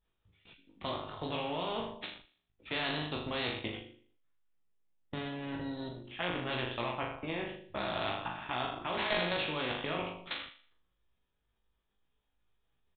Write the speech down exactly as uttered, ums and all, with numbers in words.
طيب خضروات فيها نسبة مية كتير. مم، مش حاجة في دماغي بصراحة كتير، فهقول حاجة منها شوية. خيار.